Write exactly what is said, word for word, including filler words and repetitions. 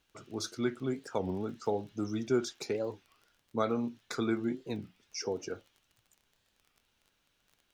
was colloquially commonly called the reeded kale, modern kalubi in Georgia.